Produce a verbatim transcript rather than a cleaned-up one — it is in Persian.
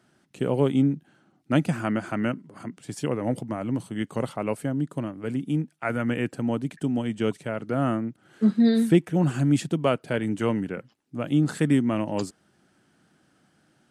که آقا این نه که همه همه هم چیزی آدم هم خب معلومه خب یه کار خلافی هم میکنن، ولی این عدم اعتمادی که تو ما ایجاد کردن فکر اون همیشه تو بدترین جا میره و این خیلی منو آز